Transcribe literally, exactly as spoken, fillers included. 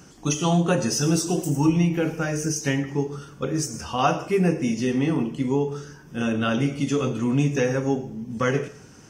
कुछ लोगों का जिस्म इसको कबूल नहीं करता, इस स्टेंट को, और इस धात के नतीजे में उनकी वो नाली की जो अंदरूनी तह है वो बढ़